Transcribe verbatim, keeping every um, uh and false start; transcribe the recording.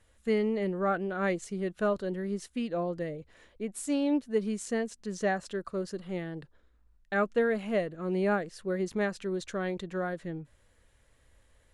thin and rotten ice he had felt under his feet all day. It seemed that he sensed disaster close at hand, out there ahead on the ice where his master was trying to drive him.